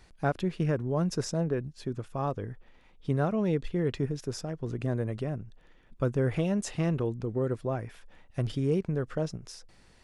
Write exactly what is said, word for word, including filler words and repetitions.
After he had once ascended to the Father, he not only appeared to his disciples again and again, but their hands handled the word of life, and he ate in their presence.